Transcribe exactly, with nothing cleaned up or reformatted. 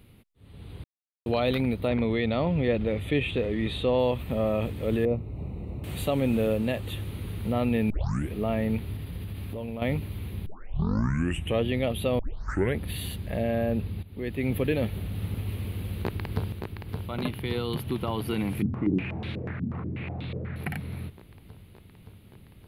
Whiling the time away now. We had the fish that we saw uh, earlier. Some in the net, none in line, long line. Just charging up some drinks and waiting for dinner. Funny Fails two thousand fifteen.